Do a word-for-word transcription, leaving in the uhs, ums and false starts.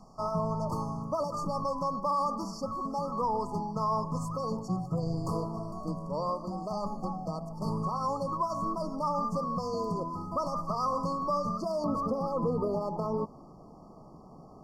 Bullets lemon on board the ship Melrose in August eighty-three. Before we landed at Cape Town, it was made known to me. When I found he was James Carey, we had done